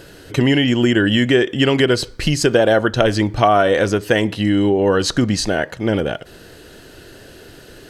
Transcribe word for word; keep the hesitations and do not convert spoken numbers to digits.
Community leader, you get you don't get a piece of that advertising pie as a thank you or a Scooby snack. None of that.